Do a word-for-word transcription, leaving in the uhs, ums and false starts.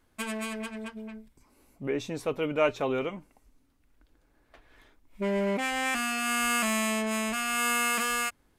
Beşinci satırı bir daha çalıyorum.